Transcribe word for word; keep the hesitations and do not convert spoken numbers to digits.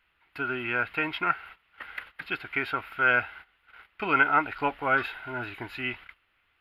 to the uh, tensioner. It's just a case of uh, pulling it anti-clockwise, and as you can see,